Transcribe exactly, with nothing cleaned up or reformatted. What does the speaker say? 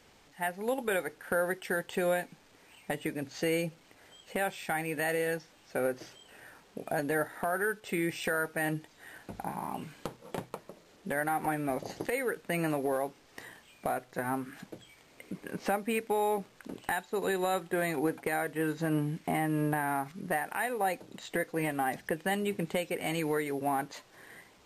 has a little bit of a curvature to it, as you can see. See how shiny that is? So it's uh, they're harder to sharpen. Um, they're not my most favorite thing in the world, but um, some people absolutely love doing it with gouges and and uh, that. I like strictly a knife, because then you can take it anywhere you want